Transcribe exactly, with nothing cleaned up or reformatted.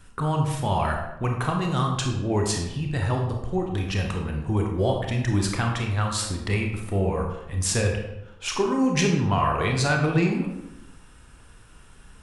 Gone far, when coming on towards him he beheld the portly gentleman who had walked into his counting-house the day before, and said, "Scrooge and Marley's, I believe?"